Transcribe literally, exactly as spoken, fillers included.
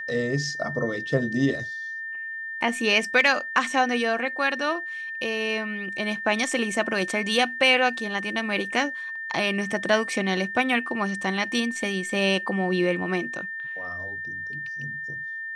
es aprovecha el día. Así es, pero hasta donde yo recuerdo, em, en España se le dice aprovecha el día, pero aquí en Latinoamérica, en nuestra traducción al español, como eso está en latín, se dice como vive el momento. Wow, qué inteligente.